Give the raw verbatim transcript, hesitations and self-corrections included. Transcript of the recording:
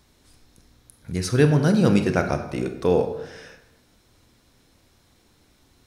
で、それも何を見てたかっていうと、